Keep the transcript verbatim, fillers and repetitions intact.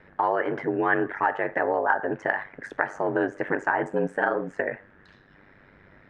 all into one project that will allow them to express all those different sides of themselves? Or